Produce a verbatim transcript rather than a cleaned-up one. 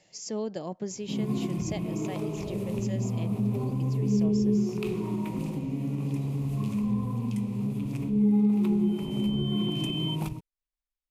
So the opposition should set aside its differences and pool its resources.